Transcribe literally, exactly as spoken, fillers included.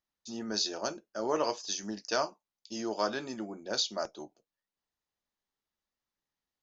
n Yimaziɣen, awal ɣef tejmilt-a i yuɣalen i Lwennas Meɛtub.